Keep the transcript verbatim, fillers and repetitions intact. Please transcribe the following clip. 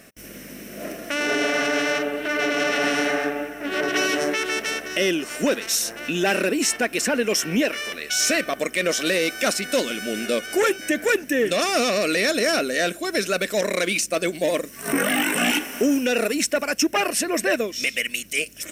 El Jueves, la revista que sale los miércoles. Sepa por qué nos lee casi todo el mundo. ¡Cuente, cuente! No, lea, lea, lea. El Jueves, la mejor revista de humor. Una revista para chuparse los dedos. ¿Me permite?